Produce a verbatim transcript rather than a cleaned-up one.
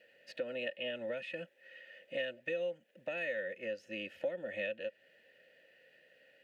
Estonia and Russia. And Bill Beyer is the former head of